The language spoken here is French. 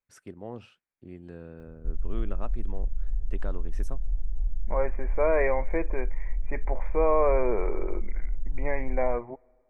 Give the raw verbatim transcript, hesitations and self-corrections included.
ce qu'il mange, il euh, brûle rapidement des calories, c'est ça? Ouais, c'est ça. Et en fait, euh, c'est pour ça, euh, bien, il a voulu